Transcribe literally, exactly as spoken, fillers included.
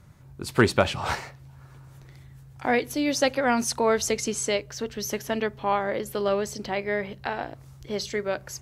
it's pretty special. All right, so your second round score of sixty-six, which was six under par, is the lowest in Tiger uh, history books.